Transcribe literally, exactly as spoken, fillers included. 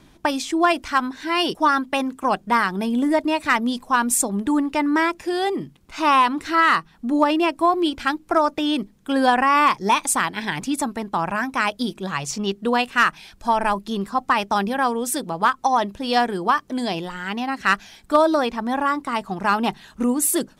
ไปช่วยทำให้ความเป็นกรดด่างในเลือดเนี่ยค่ะมีความสมดุลกันมากขึ้นแถมค่ะบ๊วยเนี่ยก็มีทั้งโปรตีนเกลือแร่และสารอาหารที่จำเป็นต่อร่างกายอีกหลายชนิดด้วยค่ะพอเรากินเข้าไปตอนที่เรารู้สึกแบบว่าอ่อนเพลียหรือว่าเหนื่อยล้าเนี่ยนะคะก็เลยทำให้ร่างกายของเราเนี่ยรู้สึก